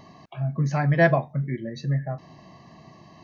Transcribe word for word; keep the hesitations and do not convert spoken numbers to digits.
คุณทรายไม่ได้บอกคนอื่นเลยใช่ไหมครับ